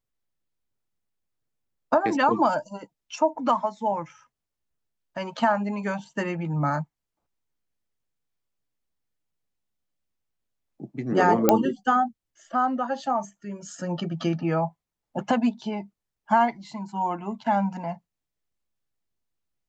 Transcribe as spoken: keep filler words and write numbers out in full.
Öyle Kesin. ama e, çok daha zor. Hani kendini gösterebilmen. Bilmiyorum Yani ama o ben yüzden sen daha şanslıymışsın gibi geliyor. E, tabii ki her işin zorluğu kendine.